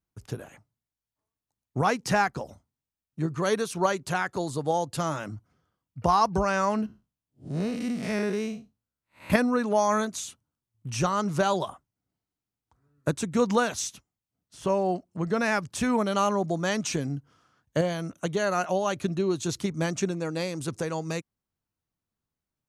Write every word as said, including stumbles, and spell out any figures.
today. Right tackle, your greatest right tackles of all time, Bob Brown, Henry Lawrence, John Vella. That's a good list. So we're going to have two in an honorable mention. And again, I, all I can do is just keep mentioning their names if they don't make